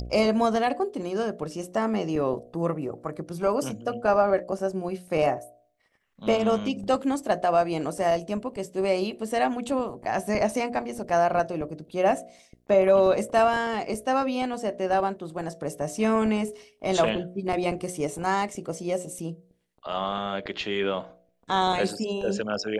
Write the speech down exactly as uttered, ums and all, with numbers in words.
El moderar contenido de por sí está medio turbio, porque pues luego sí Ujú. tocaba ver cosas muy feas. Pero Mm, TikTok nos trataba bien, o sea, el tiempo que estuve ahí, pues era mucho, hace- hacían cambios a cada rato y lo que tú quieras, pero ujú. estaba, estaba bien, o sea, te daban tus buenas prestaciones, en la Sí. oficina habían que sí snacks y cosillas así. Ah, qué chido. Ay, Eso, es- eso sí. me hace bien.